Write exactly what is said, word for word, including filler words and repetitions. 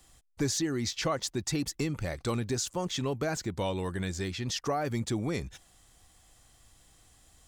The series charts the tape's impact on a dysfunctional basketball organization striving to win.